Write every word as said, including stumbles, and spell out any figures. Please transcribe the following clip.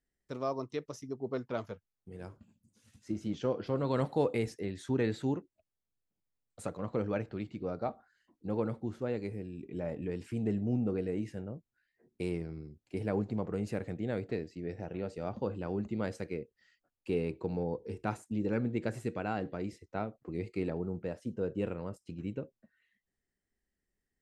reservado con tiempo, así que ocupé el transfer. Mira. Sí, sí, yo, yo no conozco, es el sur, el sur. O sea, conozco los lugares turísticos de acá. No conozco Ushuaia, que es el, la- lo- el fin del mundo que le dicen, ¿no? Em, que es la última provincia de Argentina, ¿viste? Si ves de arriba hacia abajo, es la última, esa que, que como estás literalmente casi separada del país, está, porque ves que la une un pedacito de tierra nomás, chiquitito.